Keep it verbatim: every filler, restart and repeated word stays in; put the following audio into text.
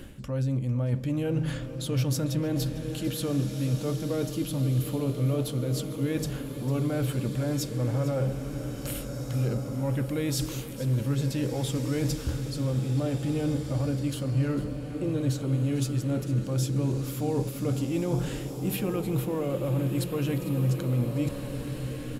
Surprising in my opinion. Social sentiment keeps on being talked about, keeps on being followed a lot, so that's great. Roadmap for the plans, Valhalla marketplace and university, also great. So um, in my opinion, one hundred X from here in the next coming years is not impossible for Floki Inu. If you're looking for a one hundred X project in the next coming week,